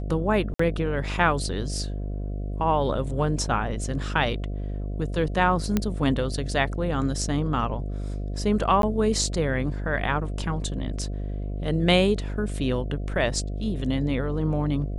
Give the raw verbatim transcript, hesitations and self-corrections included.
The white regular houses, all of one size and height, with their thousands of windows exactly on the same model, seemed always staring her out of countenance, and made her feel depressed even in the early morning.